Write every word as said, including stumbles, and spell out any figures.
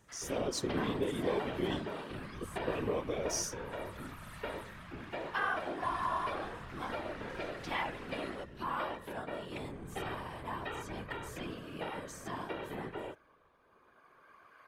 Start to rename our dream for our robbers. Outlaw, tearing you apart from the inside out so you can see yourself from it.